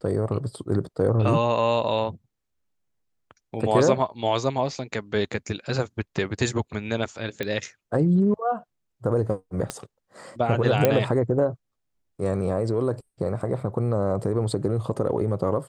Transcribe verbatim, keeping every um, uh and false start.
الطيارة اللي بتص... اللي بالطيارة اه دي. اه اه. فاكرها. ومعظمها معظمها اصلا كانت ب- كانت للاسف بت... بتشبك مننا في, في الاخر أيوه، ده بقى اللي كان بيحصل. احنا بعد كنا بنعمل العناء. حاجة كده، يعني عايز أقول لك يعني حاجة، احنا كنا تقريبا مسجلين خطر أو إيه ما تعرفش.